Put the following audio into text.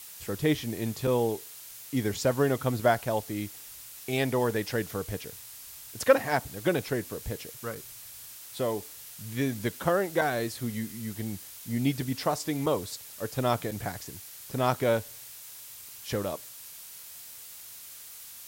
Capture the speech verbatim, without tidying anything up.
rotation until either Severino comes back healthy and or they trade for a pitcher. It's going to happen. They're going to trade for a pitcher. Right. So the the current guys who you, you can you need to be trusting most are Tanaka and Paxton. Tanaka showed up.